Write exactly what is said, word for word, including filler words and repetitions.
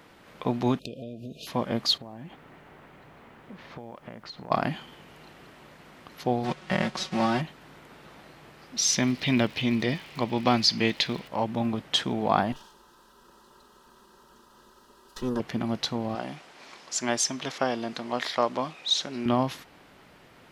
Au bout de four x y, four x y, four x y, simphinda phinde ngobubanzi bethu obongo two y, phinda phinda ngo two y. Singayisimplify lento ngohlobo, so north